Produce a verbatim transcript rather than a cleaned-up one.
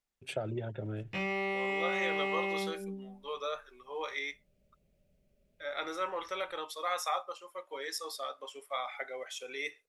مش عليها كمان. والله انا برضو شايف الموضوع ده اللي هو ايه، آه، انا زي ما قلت لك، انا بصراحة ساعات بشوفها كويسة وساعات بشوفها حاجة وحشة. ليه؟